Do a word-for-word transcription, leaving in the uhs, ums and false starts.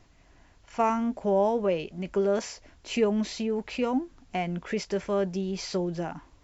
Fang Kuo Wei Nicholas Cheong Siew Keong and Christopher De Souza